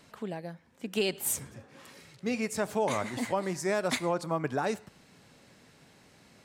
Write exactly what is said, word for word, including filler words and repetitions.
Kuhlager, wie geht's? Mir geht's hervorragend. Ich freue mich sehr, dass wir heute mal mit Live